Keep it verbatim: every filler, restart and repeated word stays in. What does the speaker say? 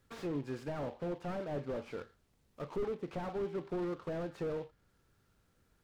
Parsons is now a full-time edge rusher. According to Cowboys reporter Clarence Hill,